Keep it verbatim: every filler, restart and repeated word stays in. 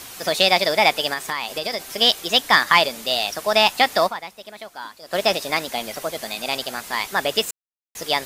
そう、シェーダーちょっと裏でやっていきます。はい。で、ちょっと次、移籍官入るんで、そこで、ちょっとオファー出していきましょうか。ちょっと取りたい選手何人かいるんで、そこをちょっとね、狙いに行きます。はい。まあ、ベティス、次やん